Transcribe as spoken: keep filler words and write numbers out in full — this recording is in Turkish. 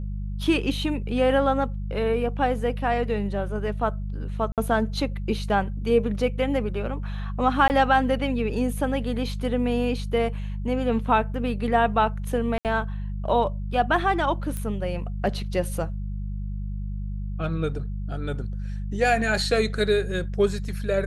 Ki işim yaralanıp e, yapay zekaya döneceğiz. Hadi Fat, Fatma sen çık işten diyebileceklerini de biliyorum. Ama hala ben dediğim gibi insanı geliştirmeyi işte ne bileyim farklı bilgiler baktırmaya o ya ben hala o kısımdayım açıkçası. Anladım, anladım. Yani aşağı yukarı e, pozitifler